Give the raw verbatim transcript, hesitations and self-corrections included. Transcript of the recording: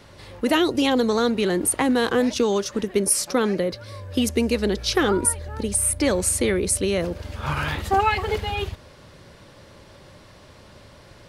Without the animal ambulance, Emma and George would have been stranded. He's been given a chance, but he's still seriously ill. All right. All right, honeybee.